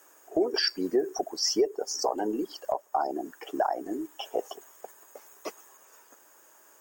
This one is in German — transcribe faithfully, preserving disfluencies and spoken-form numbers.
Hohlspiegel fokussiert das Sonnenlicht auf einen kleinen Kessel.